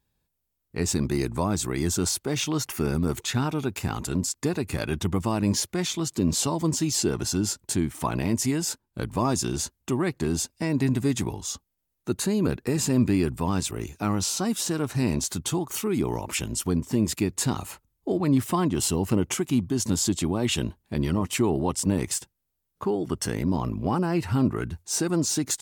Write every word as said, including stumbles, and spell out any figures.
S M B Advisory is a specialist firm of chartered accountants dedicated to providing specialist insolvency services to financiers, advisors, directors and individuals. The team at S M B Advisory are a safe set of hands to talk through your options when things get tough or when you find yourself in a tricky business situation and you're not sure what's next. Call the team on one eight hundred, seven six